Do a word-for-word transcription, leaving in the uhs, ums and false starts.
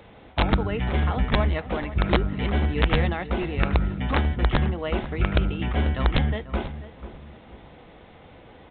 All the way from California for an exclusive interview here in our studio. Plus, we're giving away free C Ds, so don't miss it.